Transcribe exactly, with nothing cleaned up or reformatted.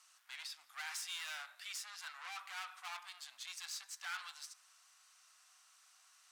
maybe some grassy uh, pieces and rock outcroppings, and Jesus sits down with his